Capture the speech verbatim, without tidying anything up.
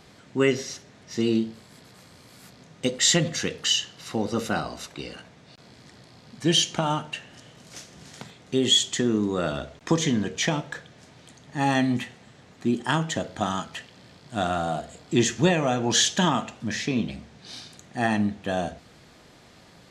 with the eccentrics for the valve gear. This part is to uh, put in the chuck, and the outer part uh, is where I will start machining. And uh,